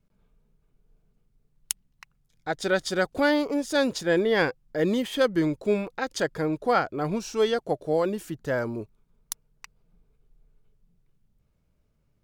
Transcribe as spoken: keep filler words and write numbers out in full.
Akyerɛkyerɛkwan nsɛnkyerɛnne a ani hwɛ benkum akyɛ kanko a n'ahosuo yɛ kɔkɔɔ ne fitaa mu.